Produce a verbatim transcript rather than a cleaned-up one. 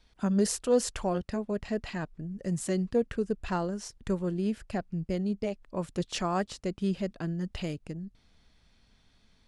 Her mistress told her what had happened and sent her to the palace to relieve Captain Bennydeck of the charge that he had undertaken.